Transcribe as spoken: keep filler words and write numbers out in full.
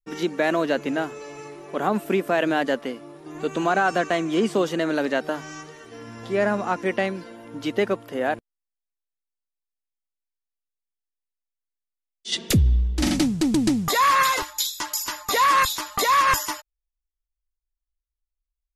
PUBG ban हो जाती ना और हम फ्री फायर में आ जाते तो तुम्हारा आधा टाइम यही सोचने में लग जाता कि यार हम आखिरी टाइम जीते कब थे यार।